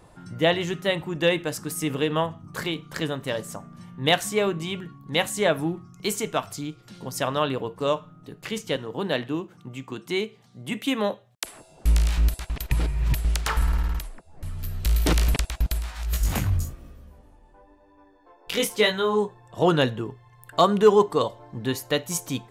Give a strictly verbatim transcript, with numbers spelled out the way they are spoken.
d'aller jeter un coup d'œil parce que c'est vraiment très très intéressant. Merci à Audible, merci à vous, et c'est parti concernant les records de Cristiano Ronaldo du côté du Piémont. Cristiano Ronaldo, homme de record, de statistiques,